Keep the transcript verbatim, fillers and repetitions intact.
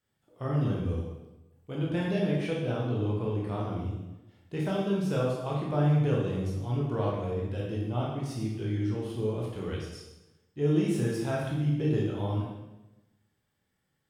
are in limbo. When the pandemic shut down the local economy, they found themselves occupying buildings on the Broadway that did not receive the usual flow of tourists. Their leases have to be bidded on